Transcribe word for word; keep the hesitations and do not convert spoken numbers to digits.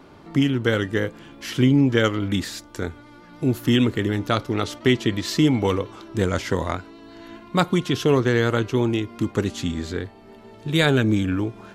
Spielberg Schindler's List, un film che è diventato una specie di simbolo della Shoah. Ma qui ci sono delle ragioni più precise. Liana Millu